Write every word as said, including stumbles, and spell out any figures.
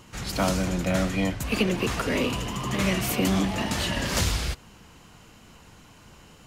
Start living down here. You're gonna be great. I got a feeling about you.